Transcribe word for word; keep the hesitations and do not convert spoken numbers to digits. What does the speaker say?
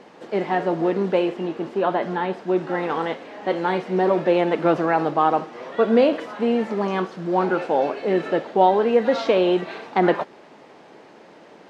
It has a wooden base, and you can see all that nice wood grain on it, that nice metal band that goes around the bottom. What makes these lamps wonderful is the quality of the shade and the